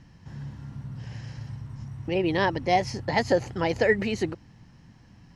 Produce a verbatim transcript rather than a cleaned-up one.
Maybe not, but that's that's a, my third piece of